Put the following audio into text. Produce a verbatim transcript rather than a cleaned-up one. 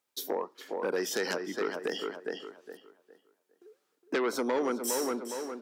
for that I say happy birthday. There was a moment, a moment, a moment